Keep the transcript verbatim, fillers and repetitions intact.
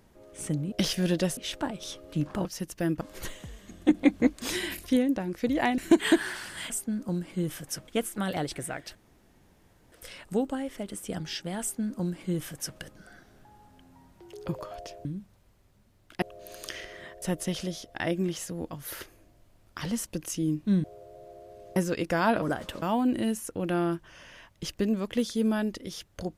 Cindy. Ich würde das Speich. Die baut jetzt beim Bau. Vielen Dank für die Einladung. Um Hilfe zu. Jetzt mal ehrlich gesagt. Wobei fällt es dir am schwersten, um Hilfe zu bitten? Oh Gott. Hm? Tatsächlich eigentlich so auf alles beziehen. Hm. Also egal, ob es Frauen ist oder ich bin wirklich jemand, ich probiere